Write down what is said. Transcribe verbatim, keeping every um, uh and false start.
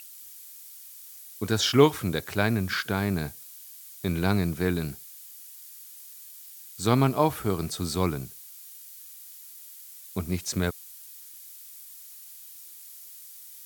und das Schlurfen der kleinen Steine in langen Wellen. Soll man aufhören zu sollen und nichts mehr